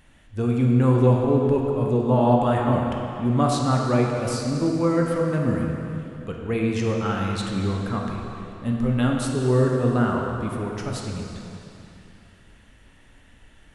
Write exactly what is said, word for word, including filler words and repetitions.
Though you know the whole book of the law by heart, you must not write a single word from memory, but raise your eyes to your copy and pronounce the word aloud before trusting it.